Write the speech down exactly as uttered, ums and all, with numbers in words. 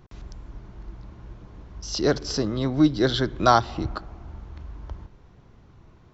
сердце не выдержит на фиг